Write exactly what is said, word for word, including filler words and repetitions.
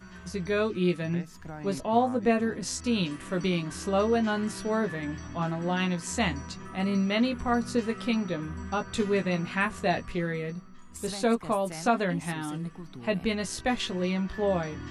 ago even, was all the better esteemed for being slow and unswerving on a line of scent, and in many parts of the kingdom, up to within half that period, the so-called Southern Hound had been especially employed.